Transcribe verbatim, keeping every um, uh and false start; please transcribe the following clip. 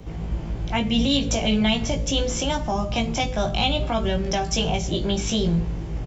I believe that a united Team Singapore can tackle any problem daunting as it may seem.